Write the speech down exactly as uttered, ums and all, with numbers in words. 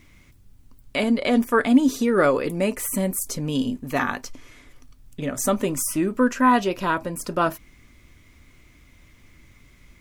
And and for any hero, it makes sense to me that, you know, something super tragic happens to Buffy.